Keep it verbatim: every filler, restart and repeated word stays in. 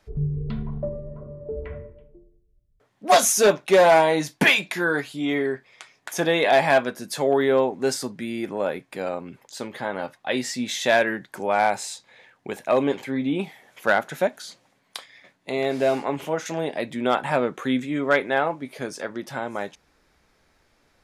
What's up guys, Baker here. Today I have a tutorial. This will be like um, some kind of icy shattered glass with Element three D for After Effects. And um, unfortunately I do not have a preview right now because every time I